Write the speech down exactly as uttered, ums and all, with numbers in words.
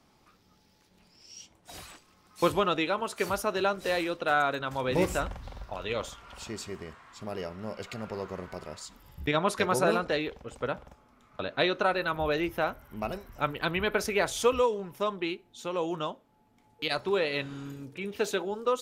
Pues bueno, digamos que más adelante hay otra arena movediza. Uf. Oh, Dios. Sí, sí, tío. Se me ha liado. No, es que no puedo correr para atrás. Digamos que más cubro? adelante hay... Pues espera. Vale, hay otra arena movediza. Vale. A mí, a mí me perseguía solo un zombie, solo uno. Y Atue en quince segundos